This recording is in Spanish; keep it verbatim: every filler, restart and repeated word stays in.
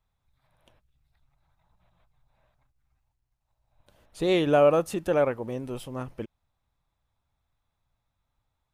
Sí, la verdad sí te la recomiendo, es una película